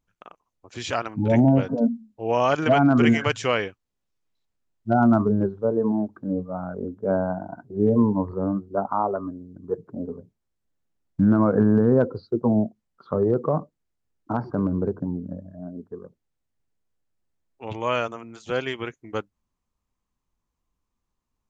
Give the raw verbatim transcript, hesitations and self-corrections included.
مفيش اعلى من بريكنج باد. وممكن. هو اقل لا من انا بريكنج باد بالنسبه شويه. لا انا بالنسبه لي ممكن يبقى يبقى جيم اوف ثرونز ده اعلى من بريكنج باد. انما اللي هي قصته شيقه احسن من بريكنج باد. والله انا بالنسبه لي بريكنج باد.